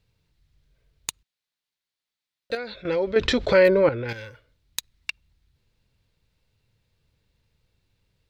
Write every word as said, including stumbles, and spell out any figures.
Da na wobetu kwan no ana?